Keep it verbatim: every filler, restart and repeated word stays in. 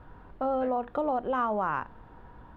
เออรถก็รถเราอ่ะ